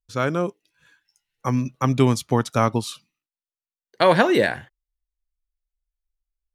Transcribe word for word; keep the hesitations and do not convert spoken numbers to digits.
Side note, I'm I'm doing sports goggles. Oh, hell yeah.